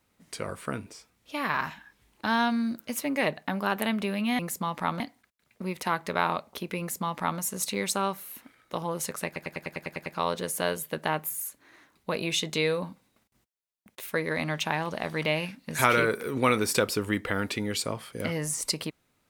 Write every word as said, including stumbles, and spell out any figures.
to our friends? Yeah. Um, it's been good. I'm glad that I'm doing it. Small promise. We've talked about keeping small promises to yourself. The holistic psychologist says that that's what you should do for your inner child every day. Is How to keep, one of the steps of reparenting yourself, yeah, is to keep